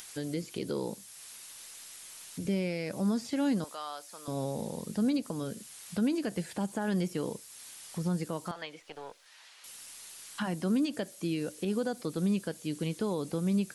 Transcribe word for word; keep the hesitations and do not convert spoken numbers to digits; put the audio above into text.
るんですけど、で、面白いのが、その、ドミニカも、ドミニカってふたつあるんですよ。ご存知かわかんないんですけど、はい、ドミニカっていう、英語だとドミニカっていう国と、ドミニカ